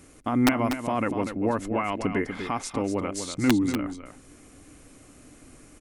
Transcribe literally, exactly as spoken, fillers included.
I never thought it was worthwhile to be hostile with a snoozer.